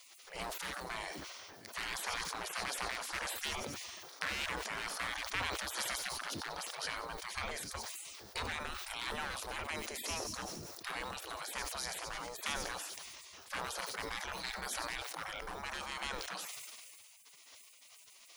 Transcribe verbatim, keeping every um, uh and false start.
Vamos al primer lugar nacional por el número de eventos.